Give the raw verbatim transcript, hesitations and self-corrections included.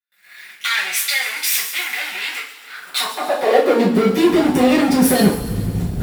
ఆ రెస్టారెంట్ శుభ్రంగా లేదు. చుట్టుపక్కల కొన్ని బొద్దింకలు తిరగడం చూశాను.